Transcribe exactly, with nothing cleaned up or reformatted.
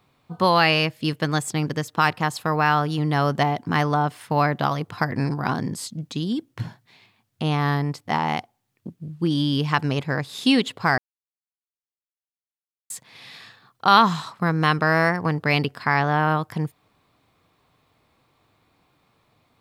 Boy, if you've been listening to this podcast for a while, you know that my love for Dolly Parton runs deep and that we have made her a huge part. Oh, remember when Brandi Carlile conf-